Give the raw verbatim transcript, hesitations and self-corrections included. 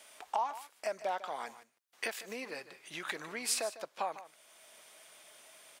off and back on. If needed, you can reset the pump